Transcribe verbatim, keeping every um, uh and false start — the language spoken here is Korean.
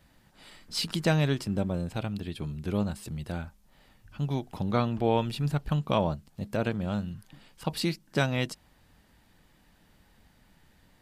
식이장애를 진단받는 사람들이 좀 늘어났습니다. 한국건강보험심사평가원에 따르면 섭식장애